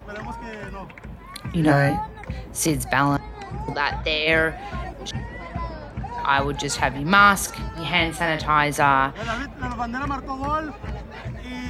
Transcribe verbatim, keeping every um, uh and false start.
you know, Sid's balance. That there, I would just have your mask, your hand sanitizer.